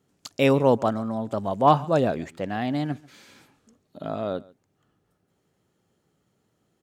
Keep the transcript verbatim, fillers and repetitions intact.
Euroopan on oltava vahva ja yhtenäinen.